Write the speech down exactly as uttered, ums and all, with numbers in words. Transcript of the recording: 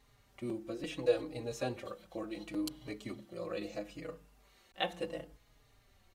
to position them in the center according to the cube we already have here. After that,